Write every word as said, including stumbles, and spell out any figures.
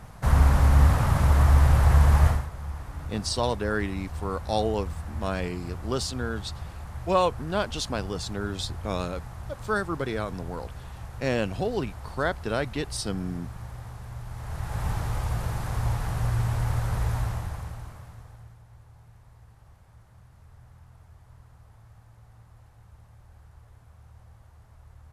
In solidarity for all of my listeners, well, not just my listeners, uh, but for everybody out in the world. And holy crap, did I get some...